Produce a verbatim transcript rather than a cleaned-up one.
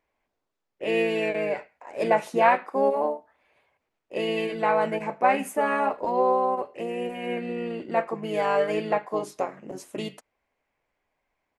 Eh, Eh, el el ajiaco, ajiaco, eh, eh, la la bandeja bandeja paisa paisa o o el- el, la la comida de comida de la la costa, costa. los fritos.